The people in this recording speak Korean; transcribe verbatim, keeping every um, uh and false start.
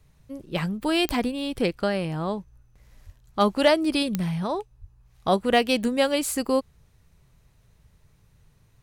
양보의 달인이 될 거예요. 억울한 일이 있나요? 억울하게 누명을 쓰고